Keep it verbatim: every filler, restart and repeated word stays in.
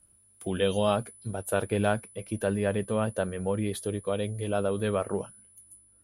Bulegoak, batzar-gelak, ekitaldi-aretoa eta memoria historikoaren gela daude barruan.